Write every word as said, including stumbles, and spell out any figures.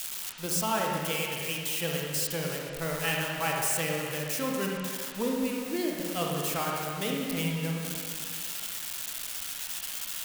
Beside the gain of eight shillings sterling per annum by the sale of their children, will be rid of the charge of maintaining them